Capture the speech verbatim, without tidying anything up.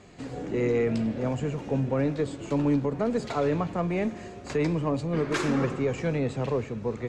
Eh, digamos, esos componentes son muy importantes. Además también seguimos avanzando en lo que es en investigación y desarrollo, porque